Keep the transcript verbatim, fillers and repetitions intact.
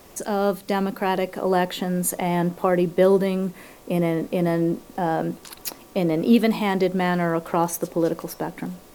of democratic elections and party building in an, in an, um, in an even-handed manner across the political spectrum.